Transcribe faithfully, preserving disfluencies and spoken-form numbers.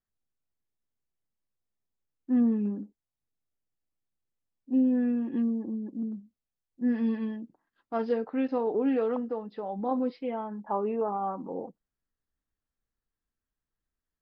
음. 음, 음, 음, 음. 음, 음, 음. 맞아요. 그래서 올 여름도 엄청 어마무시한 더위와 뭐